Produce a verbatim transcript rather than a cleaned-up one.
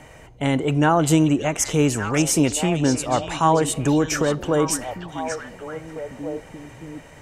And acknowledging the X K's racing achievements are polished door tread plates.